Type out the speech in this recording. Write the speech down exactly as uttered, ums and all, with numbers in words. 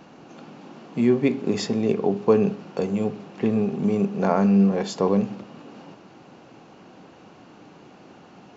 Yurick recently opened a new Plain Naan restaurant